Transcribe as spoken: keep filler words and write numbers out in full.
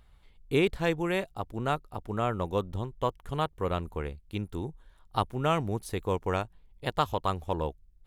এই ঠাইবোৰে আপোনাক আপোনাৰ নগদ ধন তৎক্ষণাত প্ৰদান কৰে, কিন্তু আপোনাৰ মুঠ চেকৰ পৰা এটা শতাংশ লওক।